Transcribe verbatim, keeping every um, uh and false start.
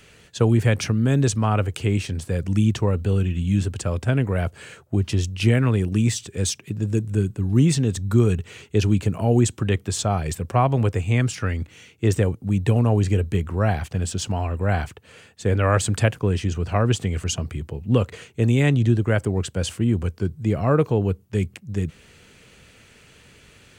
So we've had tremendous modifications that lead to our ability to use a patella tendon graft, which is generally at least as the, the, the reason it's good is we can always predict the size. The problem with the hamstring is that we don't always get a big graft, and it's a smaller graft. So, and there are some technical issues with harvesting it for some people. Look, in the end, you do the graft that works best for you. But the, the article, what they, they